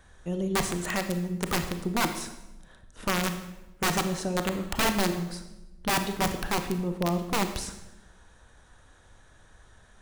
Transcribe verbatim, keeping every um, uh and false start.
Early lessons happen in the breath of the woods. The fine, resinous odour of pine needles, blended with the perfume of wild grapes.